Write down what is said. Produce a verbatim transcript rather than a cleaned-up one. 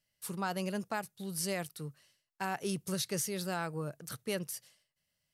formada em grande parte pelo deserto ah, e pela escassez de água, de repente